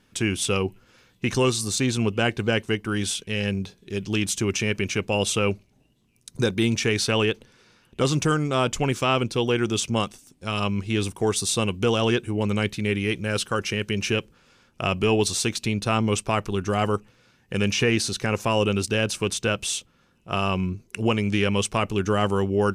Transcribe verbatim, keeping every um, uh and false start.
too. So he closes the season with back-to-back victories, and it leads to a championship also, that being Chase Elliott. Doesn't turn uh, twenty-five until later this month. Um, he is, of course, the son of Bill Elliott, who won the nineteen eighty-eight NASCAR championship. Uh, Bill was a sixteen-time most popular driver, and then Chase has kind of followed in his dad's footsteps, um, winning the uh, most popular driver award